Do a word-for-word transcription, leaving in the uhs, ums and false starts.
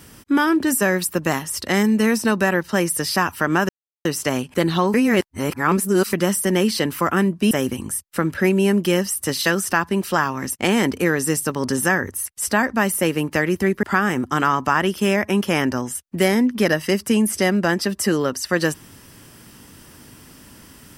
Mom deserves the best, and there's no better place to shop for Mother's Day than Whole Foods for destination for unbeatable savings. From premium gifts to show-stopping flowers and irresistible desserts, start by saving thirty-three percent Prime on all body care and candles. Then get a fifteen-stem bunch of tulips for just